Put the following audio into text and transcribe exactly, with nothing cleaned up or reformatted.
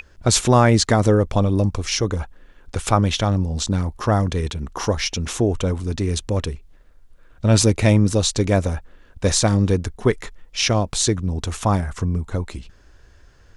As flies gather upon a lump of sugar, the famished animals now crowded and crushed and fought over the deer's body. And as they came thus together, there sounded the quick, sharp signal to fire from Mukoki.